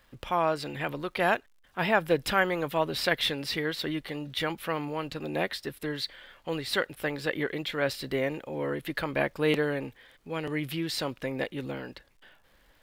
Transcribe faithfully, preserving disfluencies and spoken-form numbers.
pause and have a look at. I have the timing of all the sections here, so you can jump from one to the next if there's only certain things that you're interested in, or if you come back later and want to review something that you learned.